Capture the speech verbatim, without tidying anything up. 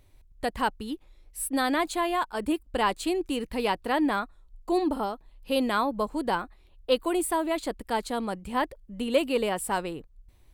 तथापि, स्नानाच्या या अधिक प्राचीन तीर्थयात्रांना कुंभ हे नाव बहुधा एकोणिसाव्या शतकाच्या मध्यात दिले गेले असावे.